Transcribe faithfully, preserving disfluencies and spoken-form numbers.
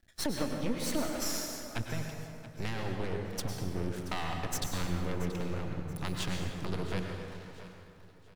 So you're useless. I think now we're talking, Ruth. Uh, it's time where we can um, unchain a little bit.